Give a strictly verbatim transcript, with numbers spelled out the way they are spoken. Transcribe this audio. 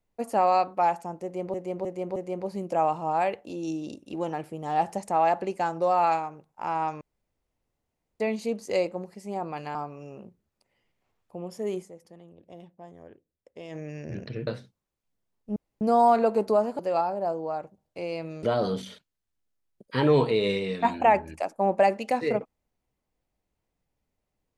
Estaba bastante tiempo, de tiempo, de tiempo, de tiempo sin trabajar y, y bueno, al final hasta estaba aplicando a, a internships, eh, ¿cómo es que se llaman? A, mm, ¿cómo se dice esto en, ing- en español? Em, Empresas, no, lo que tú haces cuando te vas a graduar. em, dados. Ah, no, las eh, prácticas, como prácticas. sí,